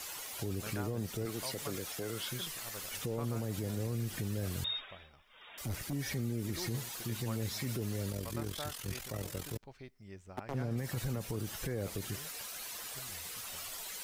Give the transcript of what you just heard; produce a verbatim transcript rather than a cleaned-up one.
ολοκληρώνει το έργο της απελευθέρωσης στο όνομα γενναιών ηττημένων. Αυτή η συνείδηση είχε μια σύντομη αναβίωση στον Σπάρτακο, αλλά ανέκαθεν απορριπταία το ότι